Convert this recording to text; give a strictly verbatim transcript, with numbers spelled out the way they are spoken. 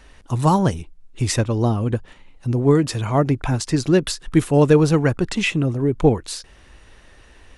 "A volley," he said aloud, and the words had hardly passed his lips before there was a repetition of the reports.